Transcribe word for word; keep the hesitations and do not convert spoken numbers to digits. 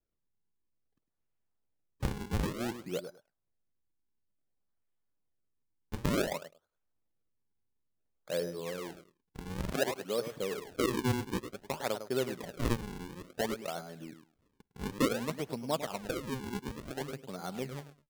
بقى ايوه ايوه اللي هو الصحراء وكده بيبقى مختلف عن الناس في المطعم ممكن يكون عاملها